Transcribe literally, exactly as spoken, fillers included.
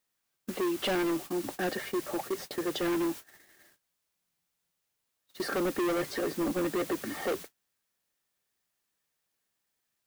the journal. I'll add a few pockets to the journal. It's just going to be a letter, it's not going to be a big thick